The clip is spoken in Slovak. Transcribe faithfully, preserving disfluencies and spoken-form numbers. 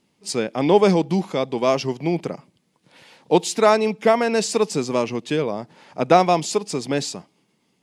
a nového ducha do vášho vnútra. Odstránim kamenné srdce z vášho tela a dám vám srdce z mäsa.